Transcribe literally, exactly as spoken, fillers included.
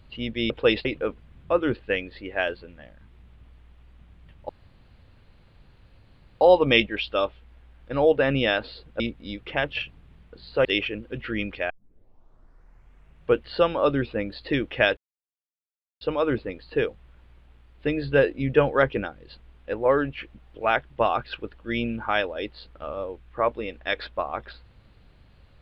T V, PlayStation, of other things he has in there. All the major stuff. An old N E S, you catch a station, a Dreamcast, but some other things too catch some other things too. Things that you don't recognize. A large black box with green highlights, uh, probably an Xbox.